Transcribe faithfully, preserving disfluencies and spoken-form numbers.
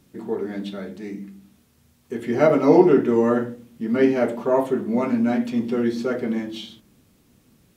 quarter inch I D. If you have an older door, you may have Crawford one and nineteen thirty-second inch